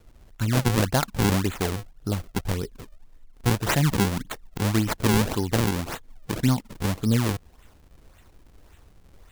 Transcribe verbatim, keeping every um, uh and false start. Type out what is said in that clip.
I never heard that poem before, laughed the poet. For the sentiment in these parental days is not unfamiliar.